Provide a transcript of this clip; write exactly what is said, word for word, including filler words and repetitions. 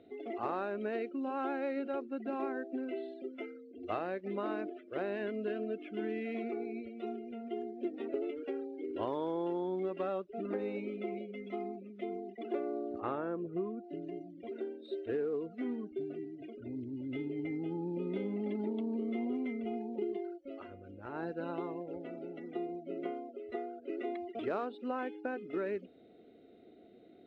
I make light of the darkness like my friend in the tree. Long about three, I'm hooting, still hooting. Ooh, I'm a night owl, just like that great